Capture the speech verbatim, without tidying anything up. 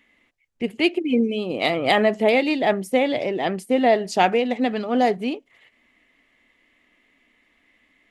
تفتكري ان يعني انا بتهيالي الامثال الامثله الشعبيه اللي احنا بنقولها دي